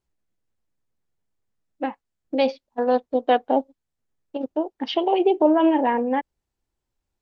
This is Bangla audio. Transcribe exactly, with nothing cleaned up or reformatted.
বাহ, বেশ ভালো একটা ব্যাপার। কিন্তু আসলে ওই যে বললাম না, রান্না